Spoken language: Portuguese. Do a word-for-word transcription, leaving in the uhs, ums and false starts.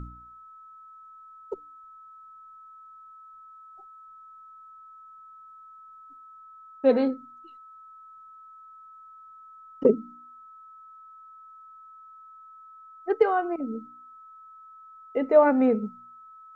Peraí. Eu tenho um amigo. Eu tenho um amigo.